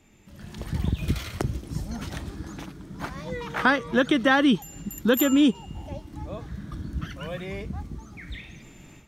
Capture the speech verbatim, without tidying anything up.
Hi, look at Daddy. Look at me.